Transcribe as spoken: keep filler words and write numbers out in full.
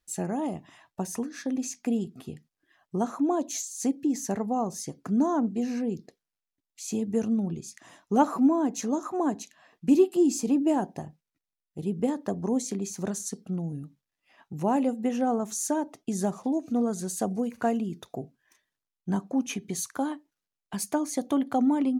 сарая послышались крики. Лохмач с цепи сорвался, к нам бежит. Все обернулись. «Лохмач, Лохмач, берегись, ребята!» Ребята бросились в рассыпную. Валя вбежала в сад и захлопнула за собой калитку. На куче песка остался только маленький